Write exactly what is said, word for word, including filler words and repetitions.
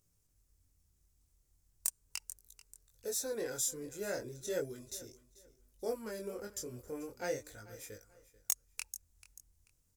Esiane asomdwoe a ne gyaa wɔ nti, wɔn man no atu mpɔn ayɛ krabɛhwɛ.